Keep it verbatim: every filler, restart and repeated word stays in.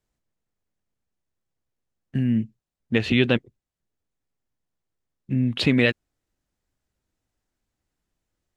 Mm, y así yo también. Mm, sí, mira,